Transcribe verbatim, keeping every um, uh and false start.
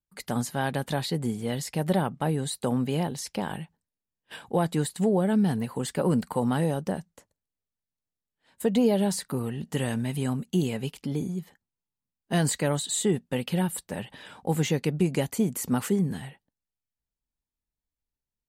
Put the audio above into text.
fruktansvärda tragedier ska drabba just dem vi älskar och att just våra människor ska undkomma ödet. För deras skull drömmer vi om evigt liv, önskar oss superkrafter och försöker bygga tidsmaskiner.